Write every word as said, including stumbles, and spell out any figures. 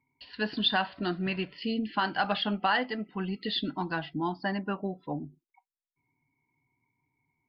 Wissenschaften und Medizin fand aber schon bald im politischen Engagement seine Berufung.